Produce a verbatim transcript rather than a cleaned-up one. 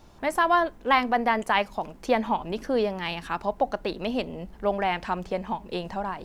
ไม่ทราบว่าแรงบันดาลใจของเทียนหอมนี่คือยังไงคะเพราะปกติไม่เห็นโรงแรมทำเทียนหอมเองเท่าไหร่